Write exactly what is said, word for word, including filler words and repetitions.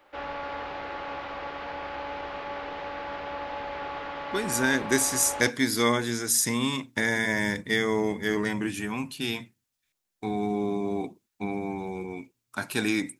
Pois é, desses episódios assim, é, eu, eu lembro de um que o, o aquele